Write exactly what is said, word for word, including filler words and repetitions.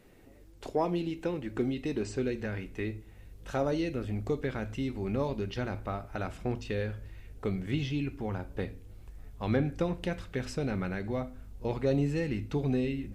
Trois militants du comité de solidarité travaillaient dans une coopérative au nord de Djalapa, à la frontière, comme vigiles pour la paix. En même temps, quatre personnes à Managua organisaient les tournées